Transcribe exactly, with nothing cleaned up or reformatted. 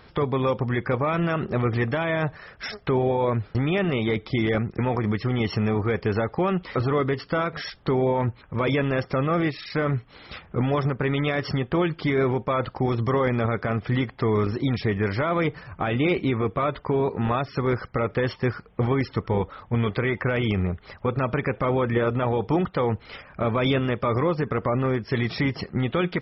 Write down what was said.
што было апублікавана, выглядае, што змены, якія могуць быць унесены ў гэты закон, зробяць так, што ваеннае становішча можна прымяняць не толькі ў выпадку узброенага канфлікту з іншай дзяржавай, але і ў выпадку масавых пратэстных выступаў унутры краіны. Вот, напрыклад, паводле аднаго пунктаў ваеннай пагрозай прапануецца лічыць не толькі